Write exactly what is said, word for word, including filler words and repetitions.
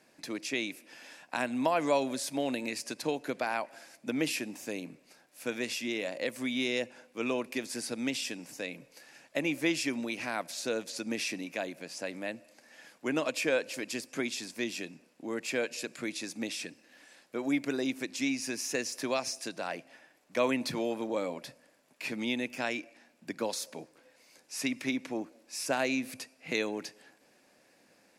to achieve. And my role this morning is to talk about the mission theme for this year. Every year, the Lord gives us a mission theme. Any vision we have serves the mission he gave us, amen? We're not a church that just preaches vision. We're a church that preaches mission. But we believe that Jesus says to us today, go into all the world, communicate the gospel, see people saved, healed,